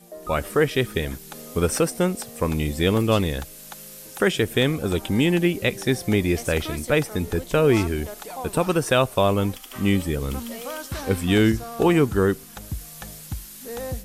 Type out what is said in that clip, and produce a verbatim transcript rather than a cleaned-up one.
by Fresh F M with assistance from New Zealand On Air. Fresh F M is a community access media station based in Te Tauihu, the top of the South Island, New Zealand. If you or your group